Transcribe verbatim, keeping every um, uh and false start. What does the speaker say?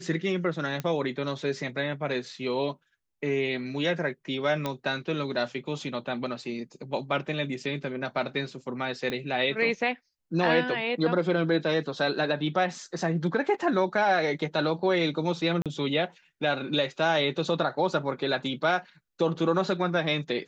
decir que mi personaje favorito, no sé, siempre me pareció eh, muy atractiva, no tanto en lo gráfico, sino tan, bueno, sí, parte en el diseño y también una parte en su forma de ser, es la Eto. Rize. No, Eto, Ah, yo Eto. prefiero el beta Eto, o sea, la, la tipa es, o sea, ¿tú crees que está loca, eh, que está loco el, ¿cómo se llama? Suya, la, la esta Eto es otra cosa, porque la tipa torturó no sé cuánta gente,